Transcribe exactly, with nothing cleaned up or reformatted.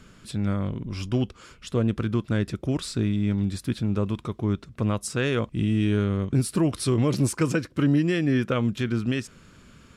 ждут, что они придут на эти курсы и им действительно дадут какую-то панацею и инструкцию, можно сказать, к применению там через месяц.